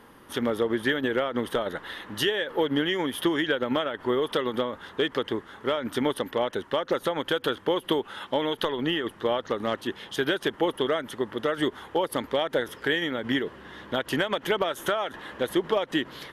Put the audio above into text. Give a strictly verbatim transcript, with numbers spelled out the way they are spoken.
za obezbjeđivanje radnog staža. Gdje od milijun i sto hiljada maraka koje je ostalo za isplatu radnicima osam plata isplatila, samo četrdeset posto, a ono ostalo nije isplatila. Znači, šezdeset posto radnici koji potražuju osam plata krenuli na biro. Znači, nama treba staž da se uplati